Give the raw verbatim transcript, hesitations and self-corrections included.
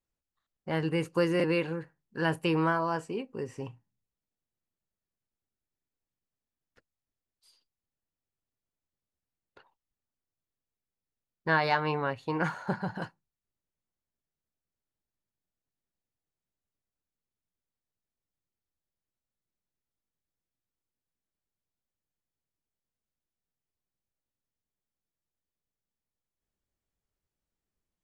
Al después de ver lastimado así, pues sí. No, ya me imagino.